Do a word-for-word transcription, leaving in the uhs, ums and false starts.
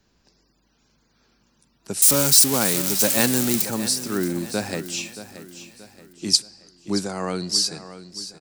The first way that the enemy comes through the hedge is with our own sin.